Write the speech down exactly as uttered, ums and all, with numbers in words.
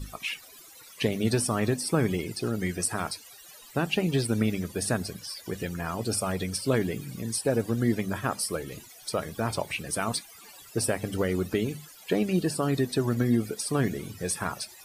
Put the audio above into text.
much. Jamie decided slowly to remove his hat. That changes the meaning of the sentence, with him now deciding slowly instead of removing the hat slowly, so that option is out. The second way would be, Jamie decided to remove slowly his hat.